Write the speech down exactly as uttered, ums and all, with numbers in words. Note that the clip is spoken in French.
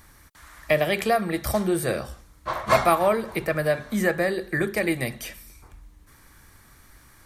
Elle réclame les trente-deux heures. La parole est à Madame Isabelle Le Callennec.